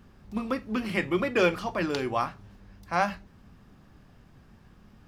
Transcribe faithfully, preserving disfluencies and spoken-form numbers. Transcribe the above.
มึงไม่มึงเห็นมึงไม่เดินเข้าไปเลยวะฮะ